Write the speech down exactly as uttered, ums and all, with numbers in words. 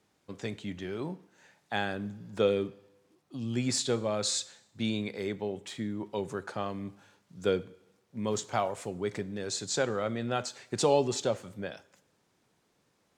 don't think you do. And the least of us being able to overcome the most powerful wickedness, et cetera. I mean, that's, it's all the stuff of myth.